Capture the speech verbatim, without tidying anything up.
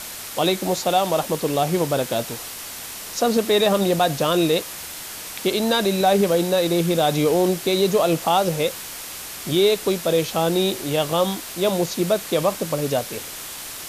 वालेकुमुस्सलाम वरहमतुल्लाहि वबरकातुह। सबसे पहले हम ये बात जान लें कि इन्ना लिल्लाहि व इन्ना इलैहि राजिऊन के ये जो अल्फाज है ये कोई परेशानी या गम या मुसीबत के वक्त पढ़े जाते हैं।